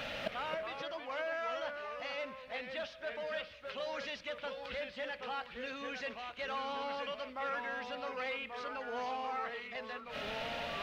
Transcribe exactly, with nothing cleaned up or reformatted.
Garbage of the world. And, and just before it closes, get the ten o'clock news and get all of the murders and the rapes and the war, and then the war.